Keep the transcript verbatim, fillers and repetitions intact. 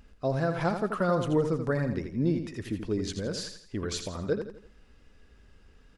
"I'll have half a crown's worth of brandy, neat, if you please, miss," he responded.